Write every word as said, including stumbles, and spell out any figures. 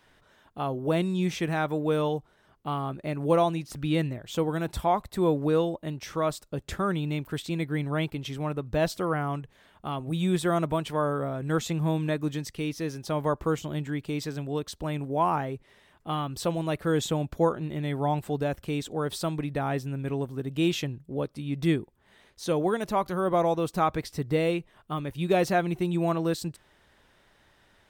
uh, when you should have a will, um, and what all needs to be in there. So we're going to talk to a will and trust attorney named Christina Green Rankin. She's one of the best around. Um, we use her on a bunch of our uh, nursing home negligence cases and some of our personal injury cases, and we'll explain why um, someone like her is so important in a wrongful death case, or if somebody dies in the middle of litigation, what do you do? So we're going to talk to her about all those topics today. Um, if you guys have anything you want to listen to,